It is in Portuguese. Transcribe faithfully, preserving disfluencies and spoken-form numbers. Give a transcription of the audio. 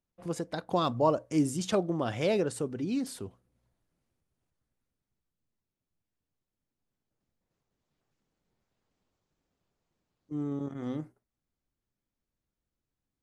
que você tá com a bola, existe alguma regra sobre isso? Uhum.